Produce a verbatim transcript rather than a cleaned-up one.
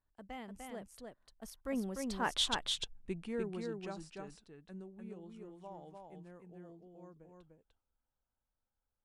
A band, a band slipped. slipped. A spring, a spring was touched. touched. The gear, the gear was, adjusted, was adjusted, and the wheels, and the wheels revolved, revolved in their, in their old, old orbit. orbit.